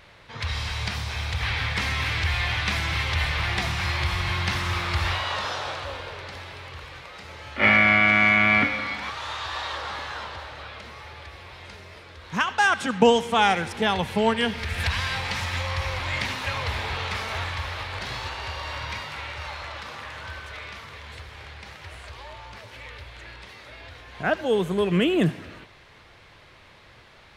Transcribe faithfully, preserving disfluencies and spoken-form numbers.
How about your bullfighters, California? That bull was a little mean.